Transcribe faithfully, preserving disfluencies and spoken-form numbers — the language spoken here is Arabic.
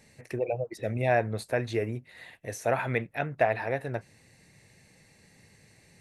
كده اللي هم بيسميها النوستالجيا دي، الصراحة من أمتع الحاجات إنك